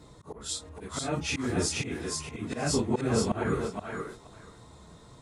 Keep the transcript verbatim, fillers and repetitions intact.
The crowd cheered as Kate dazzled with Elvira.